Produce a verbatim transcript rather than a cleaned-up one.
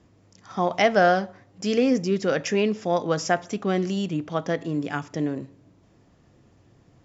However, delays due to a train fault were subsequently reported in the afternoon.